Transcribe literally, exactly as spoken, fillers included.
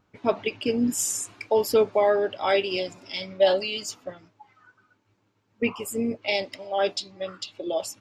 Republicans also borrowed ideas and values from Whiggism and Enlightenment philosophy.